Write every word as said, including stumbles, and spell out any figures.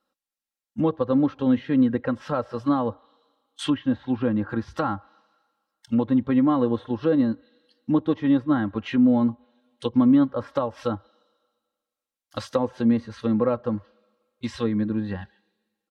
Вот потому, что он еще не до конца осознал сущность служения Христа. Вот и не понимал его служения. Мы точно не знаем, почему он в тот момент остался, остался вместе со своим братом и своими друзьями.